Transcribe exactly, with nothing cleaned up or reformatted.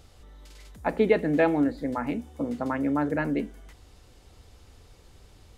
Aquí ya tendremos nuestra imagen con un tamaño más grande.